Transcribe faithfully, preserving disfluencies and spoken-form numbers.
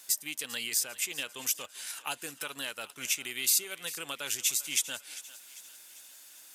Действительно, есть сообщение о том, что от интернета отключили весь Северный Крым, а также частично